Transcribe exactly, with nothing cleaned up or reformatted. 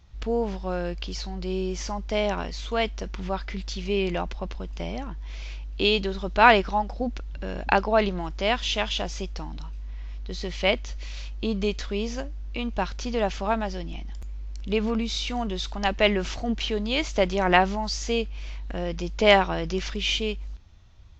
pauvres euh, qui sont des sans-terre souhaitent pouvoir cultiver leur propre terre. Et d'autre part, les grands groupes euh, agroalimentaires cherchent à s'étendre. De ce fait, ils détruisent une partie de la forêt amazonienne. L'évolution de ce qu'on appelle le front pionnier, c'est-à-dire l'avancée euh, des terres euh, défrichées